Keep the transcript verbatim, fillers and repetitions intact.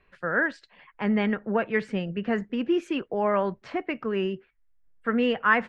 first, and then what you're seeing, because B P C oral typically, for me, I